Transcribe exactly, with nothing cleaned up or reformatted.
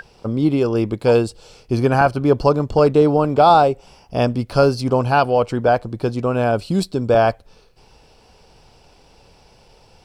immediately because he's going to have to be a plug-and-play day one guy. And because you don't have Autry back and because you don't have Houston back,